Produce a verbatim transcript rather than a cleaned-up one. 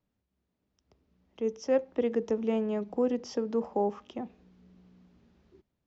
рецепт приготовления курицы в духовке